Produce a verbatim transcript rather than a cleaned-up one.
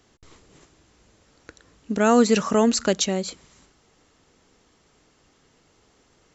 браузер хром скачать